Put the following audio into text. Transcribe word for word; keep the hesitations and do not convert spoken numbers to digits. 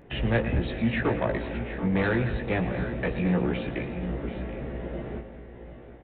met his future wife, Mary Scanlon, at university.